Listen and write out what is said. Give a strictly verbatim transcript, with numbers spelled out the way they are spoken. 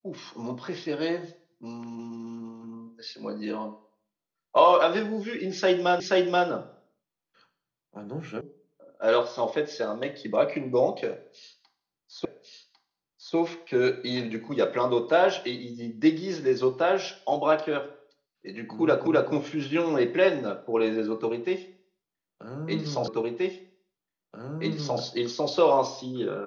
Ouf, mon préféré, mmh, laissez-moi dire. Oh, avez-vous vu Inside Man? Inside Man? Ah non, je Alors, c'est en fait, c'est un mec qui braque une banque, sauf, sauf que il, du coup, il y a plein d'otages et il déguise les otages en braqueurs. Et du coup, la, coup, la confusion est pleine pour les, les autorités. Ah. Et il s'en autorité. Ah. Et il s'en sort ainsi. Euh,